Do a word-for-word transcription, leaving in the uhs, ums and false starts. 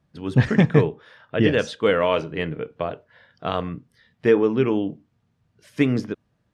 It was pretty cool. I yes. did have square eyes at the end of it, but um, there were little things that